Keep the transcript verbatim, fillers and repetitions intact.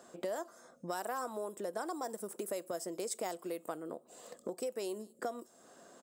வர அமௌண்ட்டில் தான் நம்ம அந்த ஃபிஃப்டி ஃபைவ் பர்சன்டேஜ் கேல்குலேட் பண்ணணும். ஓகே, இப்போ இன்கம்